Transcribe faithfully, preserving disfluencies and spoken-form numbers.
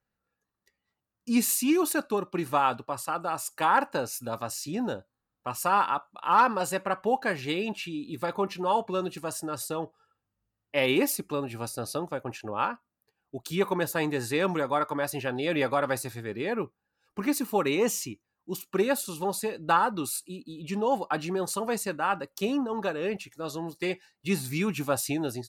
E se o setor privado passar das cartas da vacina, passar, a, ah, mas é para pouca gente e vai continuar o plano de vacinação, é esse plano de vacinação que vai continuar? O que ia começar em dezembro e agora começa em janeiro e agora vai ser fevereiro? Porque se for esse, os preços vão ser dados e, e, de novo, a dimensão vai ser dada. Quem não garante que nós vamos ter desvio de vacinas em,